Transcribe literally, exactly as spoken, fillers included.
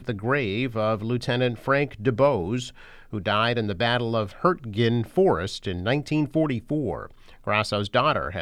the grave of Lieutenant Frank DuBose, who died in the Battle of Hurtgen Forest in nineteen forty-four. Grasso's daughter has